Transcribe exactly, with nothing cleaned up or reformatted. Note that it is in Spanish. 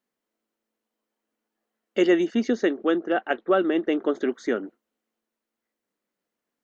El edificio se encuentra actualmente en construcción.